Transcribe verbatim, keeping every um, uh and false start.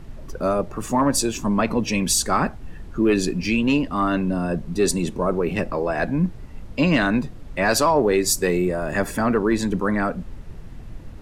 uh, performances from Michael James Scott, who is Genie on uh, Disney's Broadway hit Aladdin. And, as always, they uh, have found a reason to bring out